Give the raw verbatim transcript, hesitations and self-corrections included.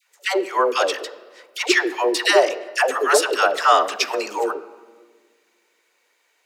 Fit your budget. Get your quote today at Progressive dot com to join the over